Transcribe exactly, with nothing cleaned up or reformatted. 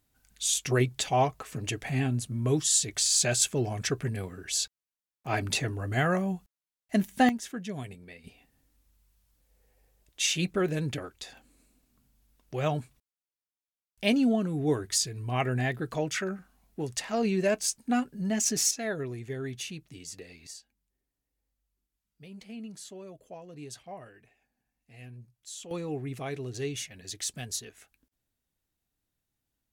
Straight talk from Japan's most successful entrepreneurs. I'm Tim Romero, and thanks for joining me. Cheaper than dirt. Well, anyone who works in modern agriculture will tell you that's not necessarily very cheap these days. Maintaining soil quality is hard, and soil revitalization is expensive.